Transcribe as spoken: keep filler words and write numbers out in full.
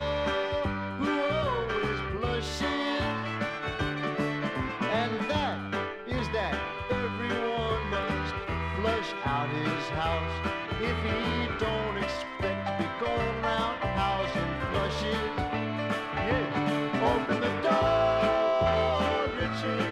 who always blushes, and that is that everyone must flush out his house if he don't expect to be going round housing flushes. Yeah, open the door, Richard.